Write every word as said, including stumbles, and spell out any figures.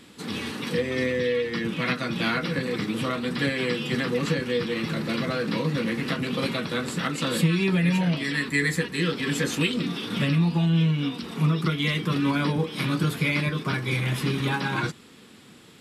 eh, para cantar, eh, no solamente tiene voces de, de cantar para The Boss, de que también puede cantar salsa. De, sí, venimos. O sea, tiene, tiene sentido, tiene ese swing. Venimos con unos proyectos nuevos en otros géneros para que así ya la.